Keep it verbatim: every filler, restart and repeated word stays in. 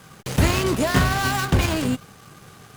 Think of me.